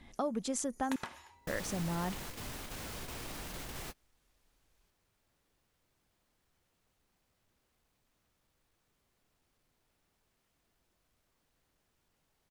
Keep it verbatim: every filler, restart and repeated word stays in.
Oh, but just a thumb, said Maud.